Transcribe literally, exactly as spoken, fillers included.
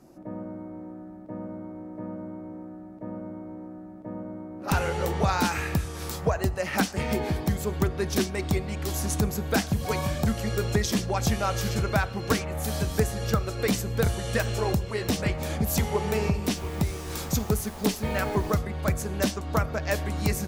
I don't know why. Why did that happen? Use of religion, making ecosystems evacuate. Nuclear vision, watching our children evaporate. It's in the visage on the face of every death row inmate. It's you and me. So listen closely now, for every fight's another rhyme, for every year's a